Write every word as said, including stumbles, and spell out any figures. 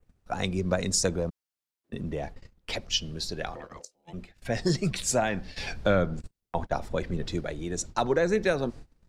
eingeben bei Instagram. In der Caption müsste der auch noch verlinkt sein. Ähm, auch da freue ich mich natürlich über jedes Abo. Da seht ihr so ein